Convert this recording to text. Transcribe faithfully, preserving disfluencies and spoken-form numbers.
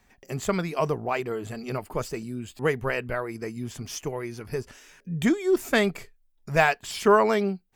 and some of the other writers, and, you know, of course, they used Ray Bradbury, they used some stories of his. Do you think that Serling